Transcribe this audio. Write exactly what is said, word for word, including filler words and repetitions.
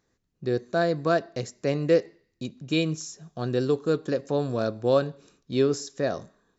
the Thai Baht extended its gains on the local platform while bond yields fell